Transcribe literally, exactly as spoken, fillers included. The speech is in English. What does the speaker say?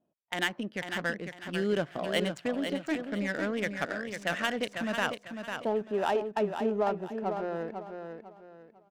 And I think your cover is beautiful, and it's really different from your earlier covers. So how did it come about? Thank you. I, I do love this cover.